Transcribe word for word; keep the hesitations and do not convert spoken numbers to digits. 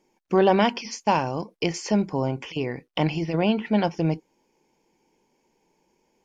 Burlamaqui's style is simple and clear, and his arrangement of the